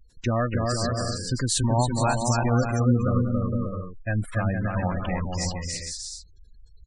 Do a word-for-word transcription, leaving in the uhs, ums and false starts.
Jarvis, Jarvis took a small flat skillet on the boat and fried the corn cakes.